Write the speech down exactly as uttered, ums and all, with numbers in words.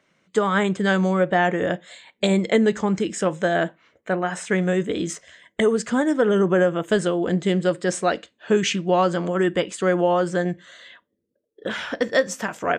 dying to know more about her. And in the context of the, the last three movies, it was kind of a little bit of a fizzle in terms of just like who she was and what her backstory was. And it's tough, right?